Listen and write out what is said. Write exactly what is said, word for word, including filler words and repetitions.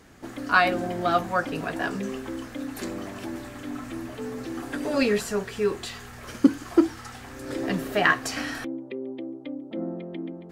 I love working with them. Oh, you're so cute. And fat.